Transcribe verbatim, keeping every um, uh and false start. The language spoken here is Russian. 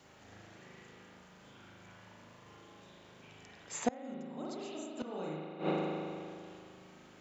салют хочешь устрою